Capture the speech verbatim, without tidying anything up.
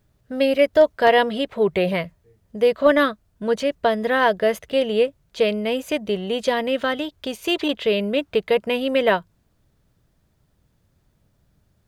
मेरे तो करम ही फूटे हैं। देखो ना, मुझे पंद्रह अगस्त के लिए चेन्नई से दिल्ली जाने वाली किसी भी ट्रेन में टिकट नहीं मिला।